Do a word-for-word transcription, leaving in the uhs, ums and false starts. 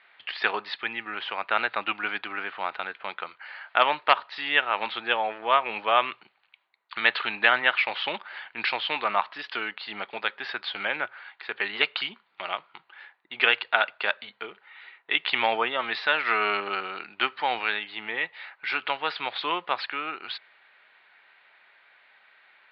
Tout est redisponible sur internet, hein, w w w point internet point com. Avant de partir, avant de se dire au revoir, on va mettre une dernière chanson, une chanson d'un artiste qui m'a contacté cette semaine, qui s'appelle Yaki, voilà, Y A K I E, et qui m'a envoyé un message, euh, deux points ouvrez les guillemets, je t'envoie ce morceau parce que